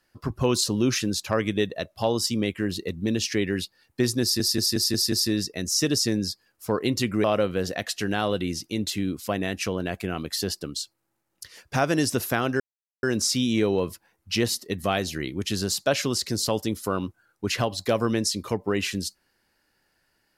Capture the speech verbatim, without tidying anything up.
proposed solutions targeted at policymakers, administrators, businesses, and citizens for integrating thought of as externalities into financial and economic systems. Pavan is the founder and C E O of GIST Advisory, which is a specialist consulting firm which helps governments and corporations